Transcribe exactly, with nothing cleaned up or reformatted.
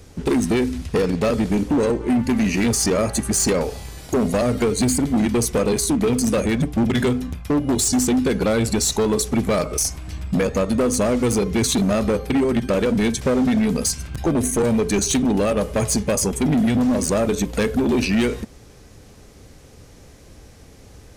três D, realidade virtual e inteligência artificial, com vagas distribuídas para estudantes da rede pública ou bolsistas integrais de escolas privadas. Metade das vagas é destinada prioritariamente para meninas, como forma de estimular a participação feminina nas áreas de tecnologia